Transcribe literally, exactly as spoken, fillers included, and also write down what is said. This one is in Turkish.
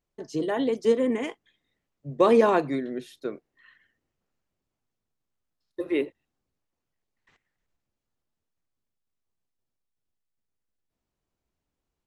Celal'le Ceren'e bayağı gülmüştüm. Tabii.